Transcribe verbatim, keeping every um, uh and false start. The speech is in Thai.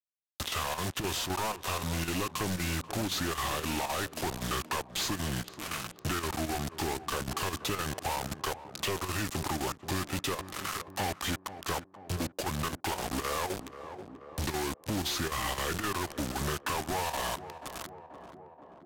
ฉางจังหวัดสุราษฎร์ธานีและก็มีผู้เสียหายหลายคนนะครับซึ่งได้รวมตัวกันเข้าแจ้งความกับเจ้าหน้าที่ตำรวจเพื่อที่จะเอาผิดกับบุคคลดังกล่าวแล้วโดยผู้เสียหายได้ระบุนะครับว่า